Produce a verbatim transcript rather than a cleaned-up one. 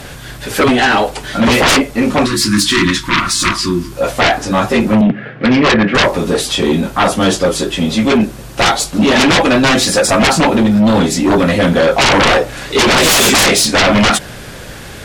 for filling it out. I mean, in context of this tune, it's quite a subtle effect, and I think when you when you hear the drop of this tune, as most dubstep tunes, you wouldn't. That's yeah. You're not going to notice that sound. That's not going to be the noise that you're going to hear and go, oh right. It, it's, it's, I mean, that's